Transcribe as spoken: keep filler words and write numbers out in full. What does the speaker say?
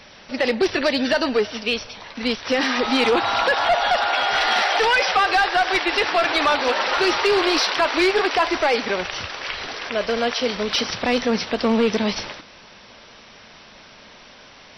Виталий, быстро говори, не задумывайся. двести. двести, верю. Твой шпагат забыть до сих пор не могу. То есть ты умеешь как выигрывать, так и проигрывать. Надо вначале научиться проигрывать, потом выигрывать.